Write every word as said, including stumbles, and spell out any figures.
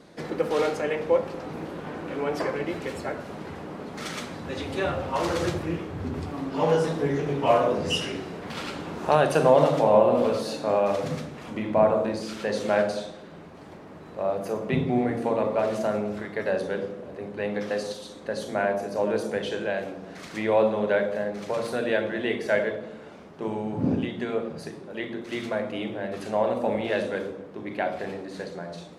Put the phone on silent mode, and once you're ready, get started. Ajinkya, how does it feel? How does it feel to be part of this history? Ah, it's an honor for all of us uh, to be part of this test match. Uh, it's a big moment for Afghanistan cricket as well. I think playing a test test match is always special, and we all know that. And personally, I'm really excited to lead the lead, lead my team, and it's an honor for me as well to be captain in this test match.